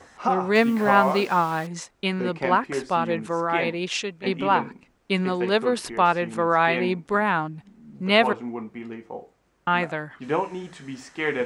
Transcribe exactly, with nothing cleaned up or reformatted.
The rim round the eyes in the black-spotted variety should be black. In the liver-spotted variety, brown. Never wouldn't be lethal. Either. You don't need to be scared